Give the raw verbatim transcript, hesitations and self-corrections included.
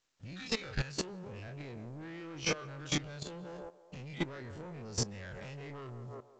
You can take a pencil, and I'm getting really sharp number two pencil, and you can write your formulas in there, and they were